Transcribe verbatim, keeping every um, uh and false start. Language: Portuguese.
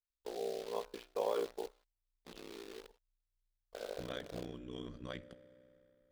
o nosso histórico de... É, no, no, no,